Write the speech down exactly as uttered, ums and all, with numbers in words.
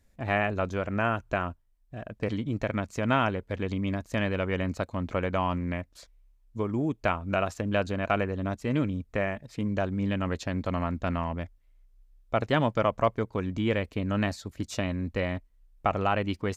è la giornata eh, per internazionale per l'eliminazione della violenza contro le donne, voluta dall'Assemblea Generale delle Nazioni Unite fin dal millenovecentonovantanove. Partiamo però proprio col dire che non è sufficiente parlare di questa